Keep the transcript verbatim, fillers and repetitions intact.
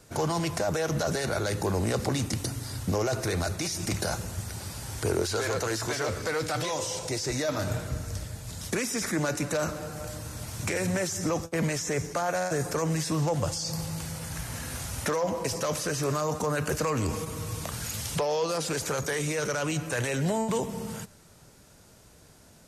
Económica verdadera, la economía política, no la crematística. Pero esa pero, es otra discusión. Pero, pero también... Dos, que se llaman crisis climática, que es lo que me separa de Trump y sus bombas. Trump está obsesionado con el petróleo. Toda su estrategia gravita en el mundo